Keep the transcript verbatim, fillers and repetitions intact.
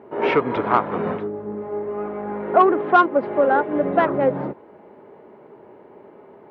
shouldn't have happened? Oh, the front was full up and the back had